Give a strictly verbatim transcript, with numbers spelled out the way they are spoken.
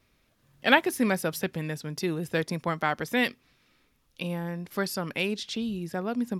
And I could see myself sipping this one too. It's thirteen point five percent. And for some aged cheese, I love me some